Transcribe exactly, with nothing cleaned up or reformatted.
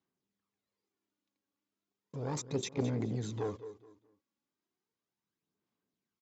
ласточкино гнездо